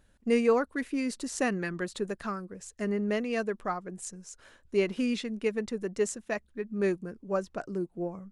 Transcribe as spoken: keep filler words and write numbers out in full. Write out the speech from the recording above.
New York refused to send members to the Congress, and in many other provinces, the adhesion given to the disaffected movement was but lukewarm.